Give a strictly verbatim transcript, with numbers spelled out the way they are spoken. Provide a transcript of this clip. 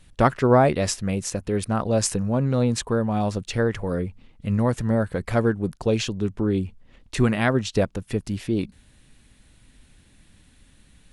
Doctor Wright estimates that there is not less than one million square miles of territory in North America covered with glacial debris to an average depth of fifty feet.